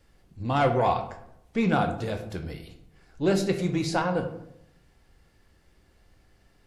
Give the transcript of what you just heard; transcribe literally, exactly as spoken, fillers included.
My rock, be not deaf to me, lest if you be silent,